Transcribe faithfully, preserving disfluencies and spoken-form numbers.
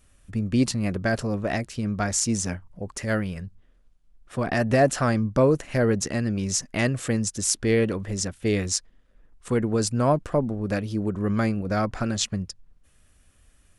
been beaten at the Battle of Actium by Caesar, Octavian. For at that time both Herod's enemies and friends despaired of his affairs, for it was not probable that he would remain without punishment.